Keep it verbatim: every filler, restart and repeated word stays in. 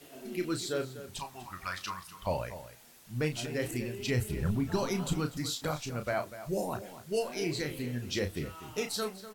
I think it was um, Tom Walker who plays Jonathan Pye, mentioned effing and jeffing, and we got into a discussion about why. What is effing and jeffing? It's a